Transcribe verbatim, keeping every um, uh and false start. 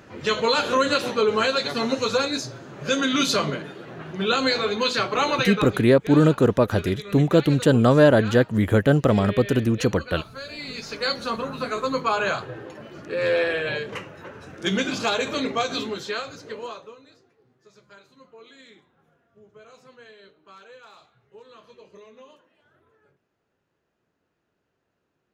Για πολλά χρόνια στον Τολεμαΐδα και στον Μουκοζάνης δεν μιλούσαμε. ती प्रक्रिया पूर्ण करपा खातीर तुमकां तुमच्या नव्या राज्याक विघटन प्रमाणपत्र दिवचें पडटलें.